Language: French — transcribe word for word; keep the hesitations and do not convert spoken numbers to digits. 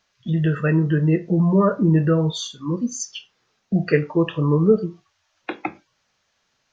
Il devrait nous donner au moins une danse morisque, ou quelque autre momerie.